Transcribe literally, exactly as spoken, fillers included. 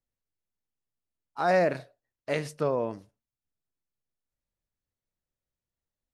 A ver, esto.